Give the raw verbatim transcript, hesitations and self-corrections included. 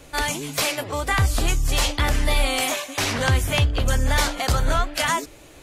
생각보다 쉽지 않네. 너의 생일과 나 에버노까지